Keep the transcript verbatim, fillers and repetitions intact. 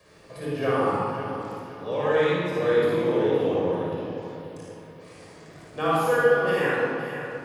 To John, glory, glory to the Lord. Now a certain man